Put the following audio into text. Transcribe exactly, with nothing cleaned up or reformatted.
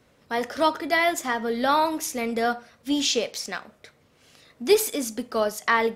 while crocodiles have a long, slender, V-shaped snout. This is because algae